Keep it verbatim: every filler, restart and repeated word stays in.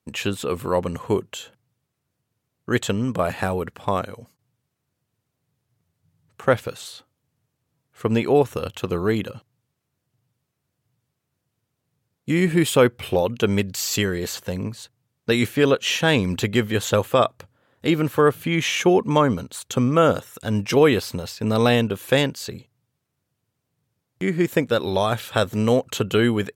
Adventures of Robin Hood, written by Howard Pyle. Preface. From the author to the reader. You who so plod amid serious things that you feel it shame to give yourself up, even for a few short moments, to mirth and joyousness in the land of fancy. You who think that life hath naught to do with